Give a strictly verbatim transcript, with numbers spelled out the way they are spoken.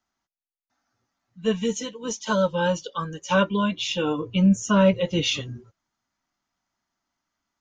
The visit was televised on the tabloid show Inside Edition.